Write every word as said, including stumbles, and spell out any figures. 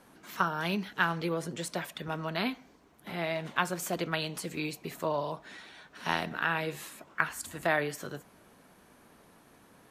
fine, and he wasn't just after my money. Um, as I've said in my interviews before, um, I've asked for various other